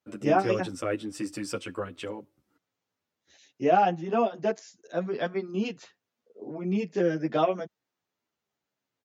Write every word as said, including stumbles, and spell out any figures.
that the yeah, intelligence yeah. agencies do such a great job. Yeah, and you know that's and we, and we need we need uh, the government